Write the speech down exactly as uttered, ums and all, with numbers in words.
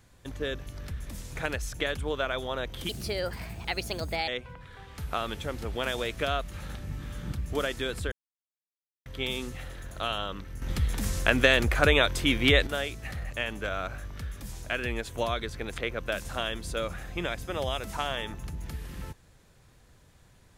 kind of schedule that I want to keep to every single day, um, in terms of when I wake up, what I do at certain um, and then cutting out T V at night and uh, editing this vlog is going to take up that time. So, you know, I spend a lot of time